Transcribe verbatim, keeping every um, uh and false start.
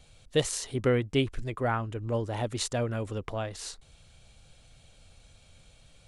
This he buried deep in the ground and rolled a heavy stone over the place.